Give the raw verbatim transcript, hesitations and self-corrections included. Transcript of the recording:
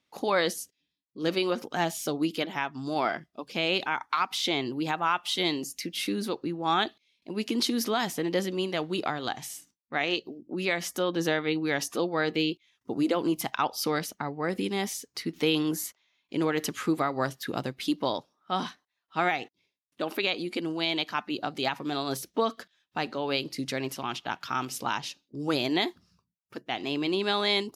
course, living with less so we can have more. Okay. Our option, we have options to choose what we want, and we can choose less. And it doesn't mean that we are less, right? We are still deserving. We are still worthy, but we don't need to outsource our worthiness to things in order to prove our worth to other people. Oh, all right. Don't forget, you can win a copy of the Afro-Minimalist book by going to journey to launch dot com slash win. Put that name and email in,